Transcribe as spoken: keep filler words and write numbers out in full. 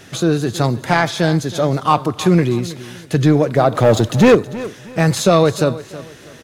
its own passions, its own opportunities to do what God calls it to do. And so it's a